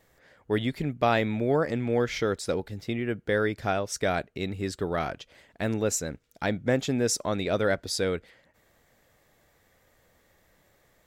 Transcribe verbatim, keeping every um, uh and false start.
where you can buy more and more shirts that will continue to bury Kyle Scott in his garage. And listen, I mentioned this on the other episode.